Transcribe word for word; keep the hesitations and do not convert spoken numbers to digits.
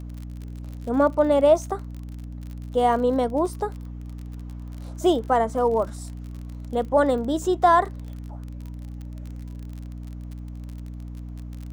Yo me voy a poner esta, que a mí me gusta. Sí, para S E O Wars. Le ponen visitar.